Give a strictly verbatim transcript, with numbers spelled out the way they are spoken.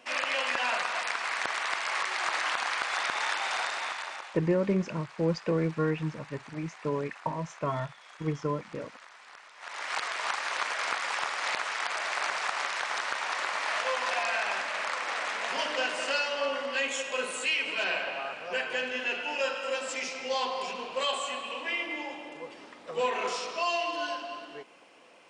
The buildings are four-story versions of the three-story All-Star Resort building. Votação expressiva da candidatura de Francisco Lopes no próximo domingo corresponde